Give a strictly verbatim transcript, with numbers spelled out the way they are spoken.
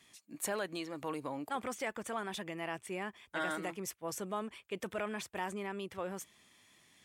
Celé dni sme boli vonku. No proste ako celá naša generácia, tak Áno. asi takým spôsobom. Keď to porovnáš s prázdninami tvojho